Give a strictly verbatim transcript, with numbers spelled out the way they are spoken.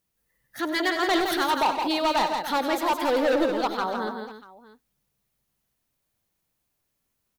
คำนั้นนะคะเป็นลูกค้ามาบอกพี่ว่าแบบเขาไม่ชอบเธอเธอหึงกับเขาฮะ